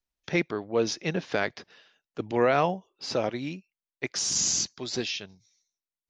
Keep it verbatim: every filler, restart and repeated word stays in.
paper was in effect the Burrell-Sahri exposition.